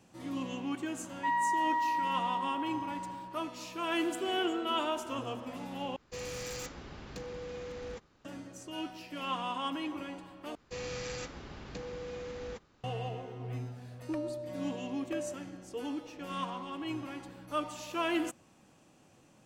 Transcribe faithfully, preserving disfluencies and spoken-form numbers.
So charming bright outshines